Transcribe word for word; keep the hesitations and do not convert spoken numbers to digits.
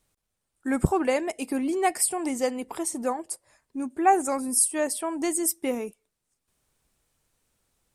Le problème est que l'inaction des années précédentes nous place dans une situation désespérée.